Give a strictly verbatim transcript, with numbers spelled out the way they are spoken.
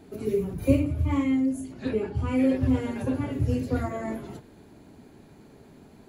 Do they have big pens? Do they have pilot pens? What kind of paper?